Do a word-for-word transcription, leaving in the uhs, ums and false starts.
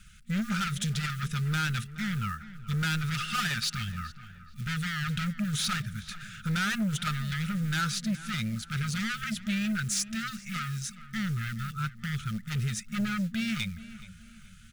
You have to deal with a man of honor, a man of the highest honor. Above all, don't lose sight of it. A man who's done a lot of nasty things, but has always been and still is honorable at bottom in his inner being.